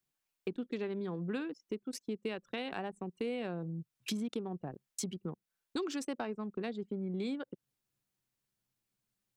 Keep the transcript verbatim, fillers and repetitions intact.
Et tout ce que j'avais mis en bleu, c'était tout ce qui était attrait à la santé euh, physique et mentale, typiquement. Donc, je sais par exemple que là, j'ai fini le livre.